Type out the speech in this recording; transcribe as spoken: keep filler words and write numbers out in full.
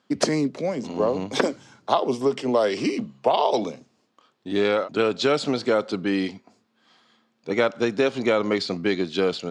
eighteen points, bro. Mm-hmm. I was looking like he balling. Yeah, the adjustments got to be, they got, they definitely got to make some big adjustments.